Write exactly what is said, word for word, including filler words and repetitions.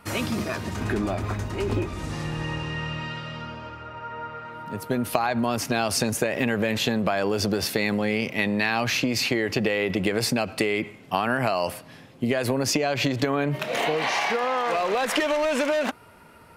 Thank you, Ben. Good luck. Thank you. It's been five months now since that intervention by Elizabeth's family, and now she's here today to give us an update on her health. You guys want to see how she's doing? For sure. Well, let's give Elizabeth